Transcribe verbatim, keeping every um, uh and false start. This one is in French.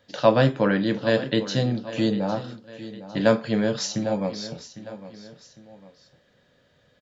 Il travaille pour le libraire Étienne Guénard et l'imprimeur Simon Vincent.